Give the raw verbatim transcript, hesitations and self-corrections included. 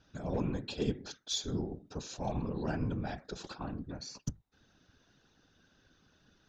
own a cape to perform a random act of kindness.